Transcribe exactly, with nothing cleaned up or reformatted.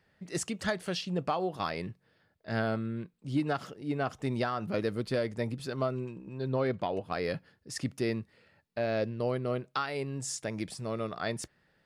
Es gibt halt verschiedene Baureihen. Ähm, je nach, je nach den Jahren, weil der wird ja, dann gibt es immer eine neue Baureihe. Es gibt den äh, neun neun eins, dann gibt es neun neun eins